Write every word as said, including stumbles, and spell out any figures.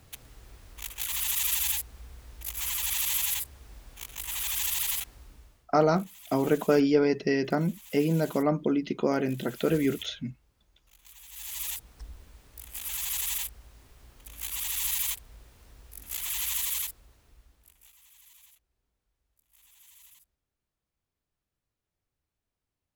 Hala, aurreko hilabeteetan egindako lan politikoaren traktore bihurtu zen.